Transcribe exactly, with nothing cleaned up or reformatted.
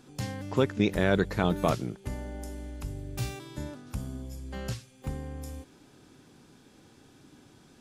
Click the Add Account button.